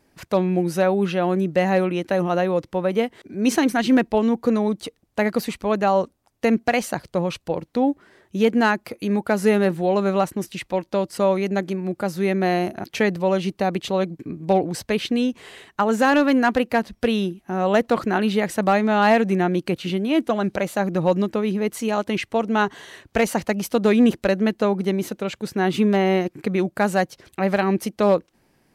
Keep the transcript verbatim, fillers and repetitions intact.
v tom múzeu, že oni behajú, lietajú, hľadajú odpovede. My sa im snažíme ponúknuť, tak ako si už povedal, ten presah toho športu. Jednak im ukazujeme vôľové vlastnosti športovcov, jednak im ukazujeme, čo je dôležité, aby človek bol úspešný, ale zároveň napríklad pri letoch na lyžiach sa bavíme o aerodynamike, čiže nie je to len presah do hodnotových vecí, ale ten šport má presah takisto do iných predmetov, kde my sa trošku snažíme keby ukázať aj v rámci toho